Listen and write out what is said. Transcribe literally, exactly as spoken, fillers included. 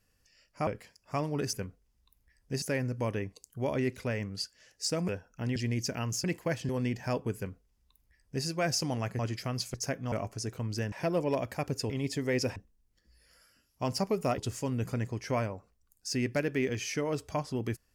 How, how long will it last them? This stay in the body. What are your claims? Some and usually need to answer many questions you will need help with them. This is where someone like a technology transfer technology officer comes in. Hell of a lot of capital you need to raise a head. On top of that, to fund a clinical trial. So you better be as sure as possible before